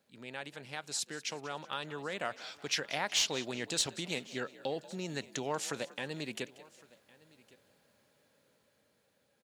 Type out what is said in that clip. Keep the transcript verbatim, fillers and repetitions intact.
You may not even have the spiritual realm on your radar, but you're actually, when you're disobedient, you're opening the door for the enemy to get